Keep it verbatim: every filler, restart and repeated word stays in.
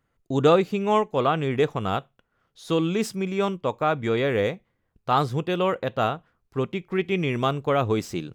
উদয় সিঙৰ কলা নিৰ্দেশনাত চল্লিশ মিলিয়ন টকা ব্যয়েৰে তাজ হোটেলৰ এটা প্ৰতিকৃতি নিৰ্মাণ কৰা হৈছিল।